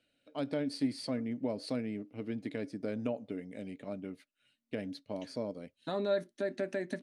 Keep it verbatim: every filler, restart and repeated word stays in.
I don't see Sony. Well, Sony have indicated they're not doing any kind of Games Pass, are they? Oh no, they, they, they, they've